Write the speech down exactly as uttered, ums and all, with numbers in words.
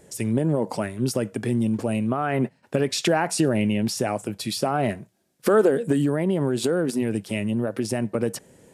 mineral claims like the Pinyon Plain mine that extracts uranium south of Tusayan. Further, the uranium reserves near the canyon represent but a